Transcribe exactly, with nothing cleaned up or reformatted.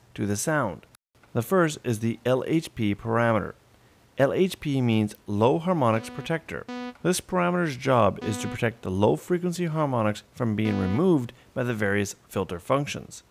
to the sound. The first is the L H P parameter. L H P means low harmonics protector. This parameter's job is to protect the low frequency harmonics from being removed by the various filter functions.